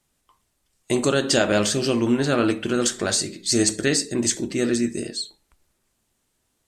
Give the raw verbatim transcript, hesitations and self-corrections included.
Encoratjava als seus alumnes a la lectura dels clàssics i després en discutia les idees.